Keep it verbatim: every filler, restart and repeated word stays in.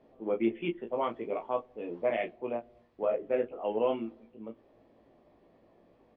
وبيفيد في طبعا في جراحات زرع الكلى وازاله الاورام.